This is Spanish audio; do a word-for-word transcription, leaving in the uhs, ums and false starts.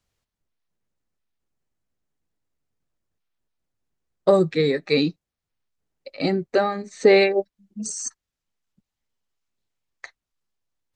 Ok, ok. Entonces,